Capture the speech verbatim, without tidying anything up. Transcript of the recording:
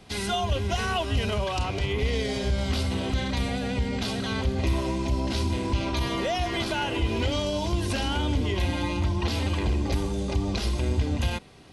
It's all about, you know, I'm here. Everybody knows I'm here.